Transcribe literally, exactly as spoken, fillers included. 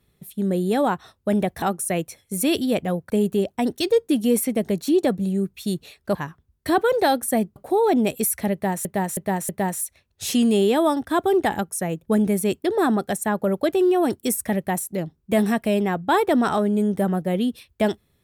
mai yawa wanda carbon dioxide zai iya ɗauka. Daidai an ƙididdige su daga G W P ga carbon dioxide. Kowanne iskar gas gas gas gas shine yawan carbon dioxide wanda zai ɗumama ƙasa gwargwadon yawan iskar gas ɗin. Don haka yana ba da ma'aunin gama gari don